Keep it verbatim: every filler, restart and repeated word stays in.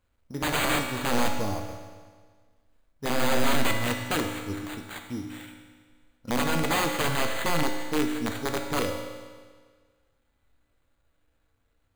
direttamente sulla fava, della veramente una stessa di tutti, non hanno volta una azione stessa in quella